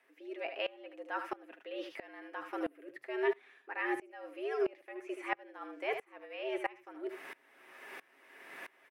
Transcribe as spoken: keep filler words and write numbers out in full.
vieren we eigenlijk de dag van de verpleegkunde en de dag van de vroedkunde. Maar aangezien dat we veel meer functies hebben dan dit, hebben wij gezegd van goed,